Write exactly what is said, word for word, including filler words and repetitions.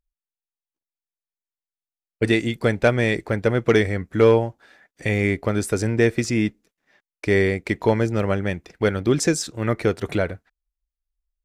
Oye, y cuéntame, cuéntame, por ejemplo, eh, cuando estás en déficit, ¿qué, qué comes normalmente? Bueno, dulces, uno que otro, claro.